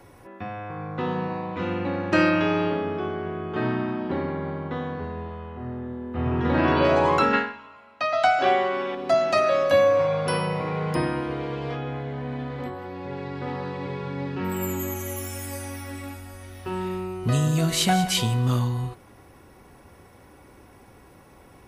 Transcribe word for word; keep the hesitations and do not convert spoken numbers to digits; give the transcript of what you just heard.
你又想起某